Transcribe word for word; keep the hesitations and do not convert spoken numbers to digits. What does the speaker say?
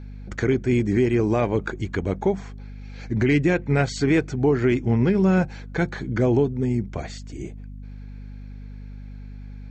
Открытые двери лавок и кабаков глядят на свет Божий уныло, как голодные пасти.